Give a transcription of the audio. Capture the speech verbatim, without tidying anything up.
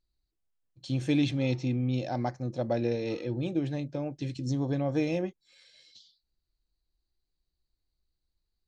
que infelizmente a máquina de trabalho é, é Windows, né? Então tive que desenvolver no A V M.